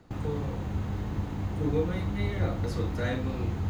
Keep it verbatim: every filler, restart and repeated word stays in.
กูกูก็ไม่ไม่แบบสนใจมึง